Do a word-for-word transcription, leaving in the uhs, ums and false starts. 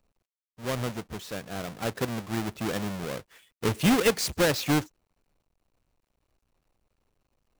one hundred percent, Adam. I couldn't agree with you anymore. If you express your